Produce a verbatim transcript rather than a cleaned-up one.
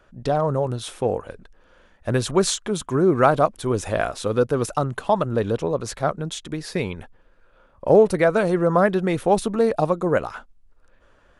down on his forehead, and his whiskers grew right up to his hair, so that there was uncommonly little of his countenance to be seen. Altogether he reminded me forcibly of a gorilla.